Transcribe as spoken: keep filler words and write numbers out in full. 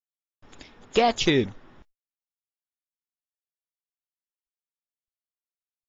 Catch him!